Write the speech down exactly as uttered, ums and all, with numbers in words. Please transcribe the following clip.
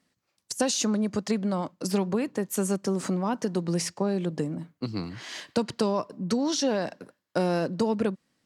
Все, що мені потрібно зробити, це зателефонувати до близької людини. Угу. Тобто дуже е, добре